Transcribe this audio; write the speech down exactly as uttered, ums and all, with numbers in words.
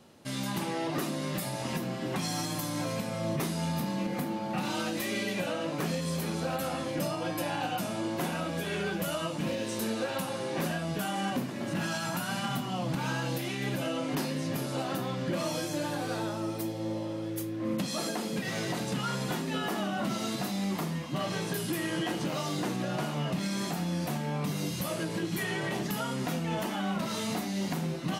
Superior, jump the gun.